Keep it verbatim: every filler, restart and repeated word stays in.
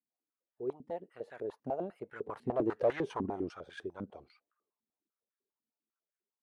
Winter es arrestada y proporciona detalles sobre los asesinatos.